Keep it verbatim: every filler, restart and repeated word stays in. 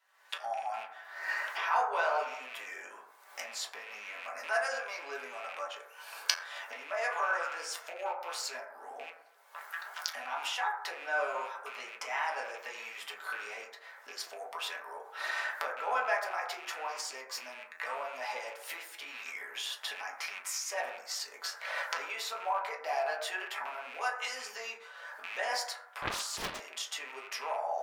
on how well you do in spending your money. That doesn't mean living on a budget. And you may have heard of this four percent rule. And I'm shocked to know the data that they use to create this four percent rule. But going back to nineteen twenty-six and then going ahead fifty years to nineteen seventy-six, they used some market data to determine what is the best percentage to withdraw